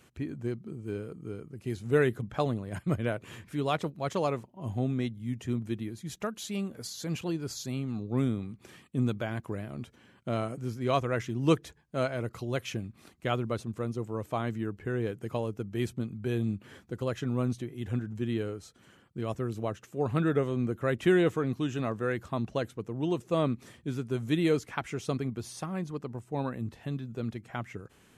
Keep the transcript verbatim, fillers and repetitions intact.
the the the, the case very compellingly, I might add. If you watch a, watch a lot of homemade YouTube videos, you start seeing essentially the same room in the background. Uh, this, the author actually looked uh, at a collection gathered by some friends over a five-year period. They call it the Basement Bin. The collection runs to eight hundred videos. The author has watched four hundred of them. The criteria for inclusion are very complex, but the rule of thumb is that the videos capture something besides what the performer intended them to capture.